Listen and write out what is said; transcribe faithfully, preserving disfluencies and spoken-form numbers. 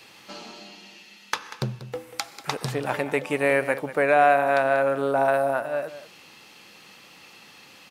Si la gente quiere recuperar la,